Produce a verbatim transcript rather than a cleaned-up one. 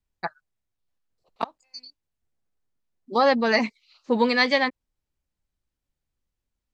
Oh, boleh boleh. Hubungin aja nanti.